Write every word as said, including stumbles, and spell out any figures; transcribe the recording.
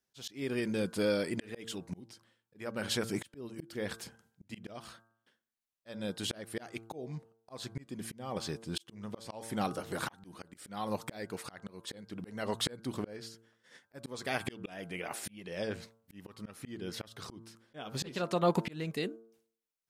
Dus eerder in, het, uh, in de reeks ontmoet. Die had mij gezegd, ik speel Utrecht die dag. En uh, toen zei ik van ja, ik kom als ik niet in de finale zit. Dus toen was de halve finale. Dacht ik, wat ga ik doen? Ga ik die finale nog kijken of ga ik naar Roxen toe? Toen ben ik naar Roxen toe geweest. En toen was ik eigenlijk heel blij. Ik denk, nou vierde hè. Wie wordt er nou vierde? Dat is hartstikke goed. Ja, zet je dat dan ook op je LinkedIn?